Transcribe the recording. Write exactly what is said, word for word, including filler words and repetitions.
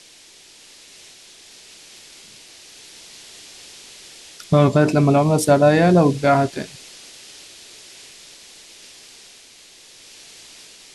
اه، لغاية لما العملة سعرها يعلى وتبيعها تاني.